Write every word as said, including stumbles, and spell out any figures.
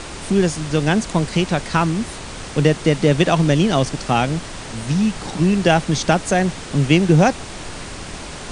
Gefühl, das ist so ein ganz konkreter Kampf und der, der, der wird auch in Berlin ausgetragen. Wie grün darf eine Stadt sein und wem gehört